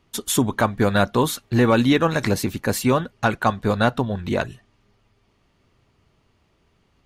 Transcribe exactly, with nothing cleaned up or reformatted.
subcampeonatos le valieron la clasificación al Campeonato Mundial.